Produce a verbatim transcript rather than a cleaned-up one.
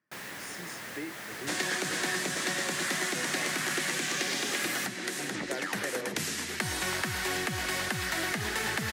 six B.